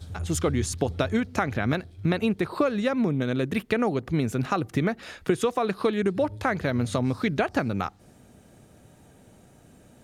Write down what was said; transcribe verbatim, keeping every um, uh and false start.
så ska du ju spotta ut tandkrämen, men inte skölja munnen eller dricka något på minst en halvtimme, för i så fall sköljer du bort tandkrämen som skyddar tänderna.